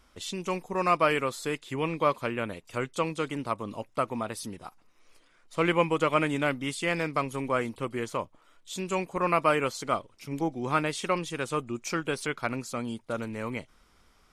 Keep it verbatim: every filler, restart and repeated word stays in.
신종 코로나 바이러스의 기원과 관련해 결정적인 답은 없다고 말했습니다. 설리번 보좌관은 이날 미 씨엔엔 방송과의 인터뷰에서 신종 코로나 바이러스가 중국 우한의 실험실에서 누출됐을 가능성이 있다는 내용의